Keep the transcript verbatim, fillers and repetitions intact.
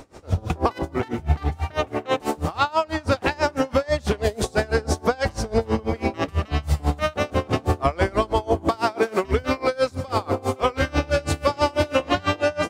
All this aggravation ain't satisfaction to me. A little more fight and a little less fight, a little less fight and a little less